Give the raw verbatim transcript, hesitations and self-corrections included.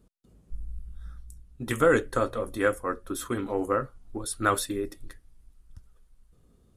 The very thought of the effort to swim over was nauseating.